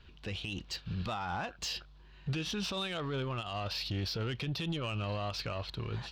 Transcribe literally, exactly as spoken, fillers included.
the heat. But this is something I really want to ask you, so we continue on, I'll ask afterwards.